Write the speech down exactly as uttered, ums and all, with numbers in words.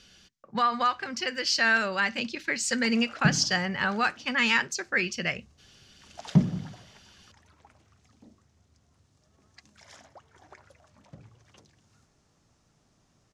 Well, welcome to the show. Uh, thank you for submitting a question. Uh, what can I answer for you today?